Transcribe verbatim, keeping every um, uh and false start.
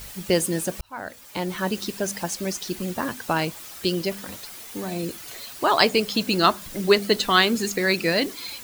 business apart? And how do you keep those customers keeping back by being different? Right. Well, I think keeping up with the times is very good.